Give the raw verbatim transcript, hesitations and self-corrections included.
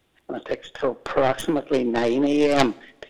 and it takes till approximately nine a.m. to